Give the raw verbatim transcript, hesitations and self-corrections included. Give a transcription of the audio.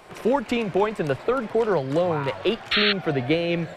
fourteen points in the third quarter alone, eighteen for the game.